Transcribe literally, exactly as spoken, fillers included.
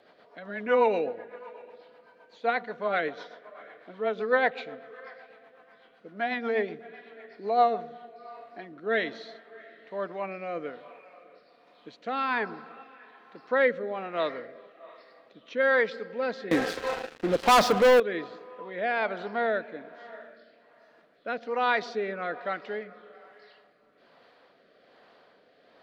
and renewal, sacrifice, and resurrection, but mainly love and grace toward one another. It's time to pray for one another, to cherish the blessings and the possibilities that we have as Americans. That's what I see in our country.